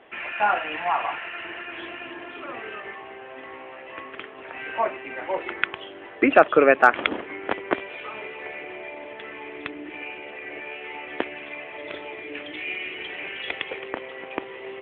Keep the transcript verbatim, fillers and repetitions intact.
打电话吧。Pisatko vetää?